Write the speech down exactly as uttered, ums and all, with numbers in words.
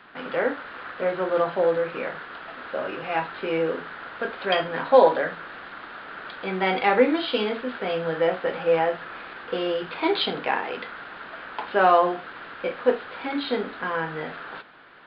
binder, there's a little holder here. So you have to put the thread in that holder. And then every machine is the same with this. It has a tension guide. So it puts tension on this